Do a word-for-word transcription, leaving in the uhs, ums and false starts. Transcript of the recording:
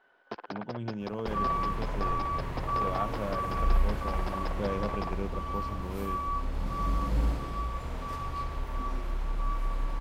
Uno como ingeniero electrónico se, se basa en otras cosas, uno busca es aprender de otras cosas, no de